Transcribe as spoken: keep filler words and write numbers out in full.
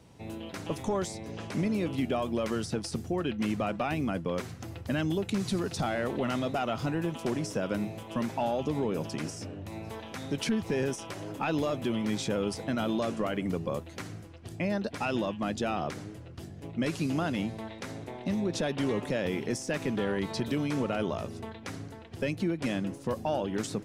Of course, many of you dog lovers have supported me by buying my book, and I'm looking to retire when I'm about one hundred forty-seven from all the royalties. The truth is, I love doing these shows and I loved writing the book. And I love my job. Making money, in which I do okay, is secondary to doing what I love. Thank you again for all your support.